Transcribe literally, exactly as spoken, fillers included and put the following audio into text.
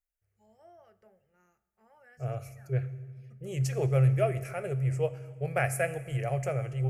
哦，懂了。哦，原来是啊，这样。对，你以这个为标准，你不要以他那个比，说我买三个币，然后赚百分之一，我